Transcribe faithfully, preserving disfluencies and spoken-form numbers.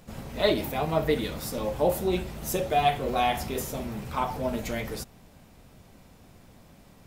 hey, you found my video. So hopefully sit back, relax, get some popcorn and drink or something.